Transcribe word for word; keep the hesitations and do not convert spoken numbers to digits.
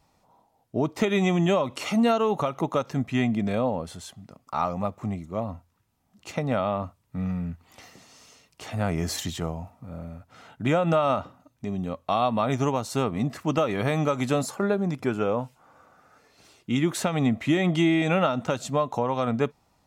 오태리님은요, 케냐로 갈 것 같은 비행기네요. 하셨습니다. 아, 음악 분위기가. 케냐. 음, 케냐 예술이죠. 예. 리아나님은요, 아, 많이 들어봤어요. 민트보다 여행 가기 전 설렘이 느껴져요. 이육삼이 님, 비행기는 안 탔지만 걸어가는데